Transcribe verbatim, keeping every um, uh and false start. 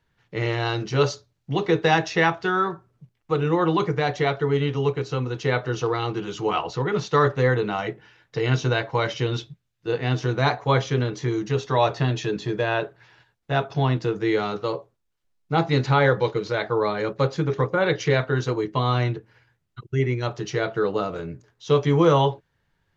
and just look at that chapter. But in order to look at that chapter, we need to look at some of the chapters around it as well. So we're going to start there tonight to answer that questions, to answer that question, and to just draw attention to that that point of the uh, the not the entire book of Zechariah, but to the prophetic chapters that we find leading up to chapter eleven. So if you will,